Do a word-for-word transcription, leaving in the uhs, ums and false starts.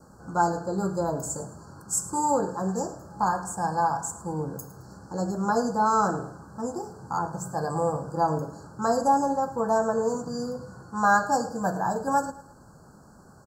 బాలికలు girls. School అంటే పాఠశాల స్కూల్. అలాగే మైదాన్ అంటే ఆట స్థలము గ్రౌండ్. మైదానంలో కూడా మనం ఏంటి మాక ఐక్యమాత్ర ఐక్యమాత్ర